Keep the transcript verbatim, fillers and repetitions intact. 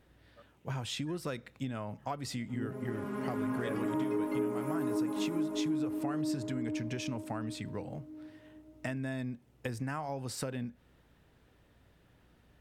wow, she was like, you know, obviously you're you're probably great at what you do, but you know, my mind is like she was she was a pharmacist doing a traditional pharmacy role, and then as now all of a sudden